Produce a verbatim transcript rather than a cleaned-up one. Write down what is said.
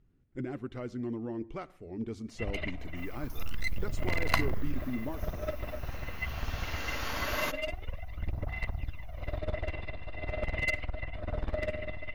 And advertising on the wrong platform doesn't sell B two B either. That's why if you're a B two B marketer...